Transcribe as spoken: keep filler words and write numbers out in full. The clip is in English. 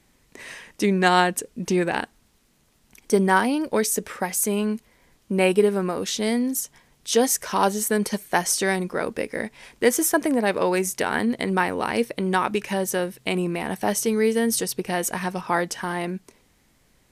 Do not do that. Denying or suppressing negative emotions just causes them to fester and grow bigger. This is something that I've always done in my life, and not because of any manifesting reasons, just because I have a hard time